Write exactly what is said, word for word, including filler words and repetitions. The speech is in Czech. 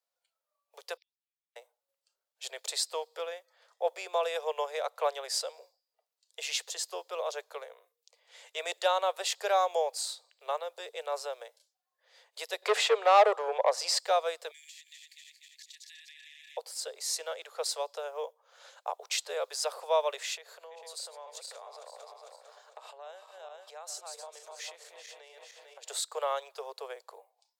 Buďte pokorní. Ženy přistoupily, objímali jeho nohy a klaněli se mu. Ježíš přistoupil a řekl jim, je mi dána veškerá moc na nebi i na zemi. Jděte ke všem národům a získávejte mi Otce i Syna i Ducha Svatého a učte, aby zachovávali všechno, co jsem vám přikázal. A hle, já jsem s vámi po všechny dny až do skonání tohoto věku.